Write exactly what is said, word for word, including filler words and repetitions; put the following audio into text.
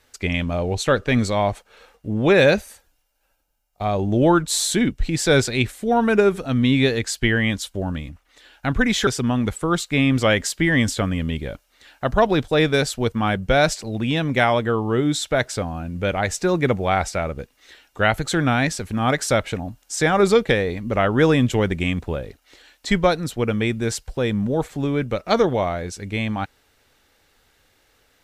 game. Uh, we'll start things off with uh, Lord Soup. He says, a formative Amiga experience for me. I'm pretty sure it's among the first games I experienced on the Amiga. I probably play this with my best Liam Gallagher Rose specs on, but I still get a blast out of it. Graphics are nice, if not exceptional. Sound is okay, but I really enjoy the gameplay. Two buttons would have made this play more fluid, but otherwise, a game I...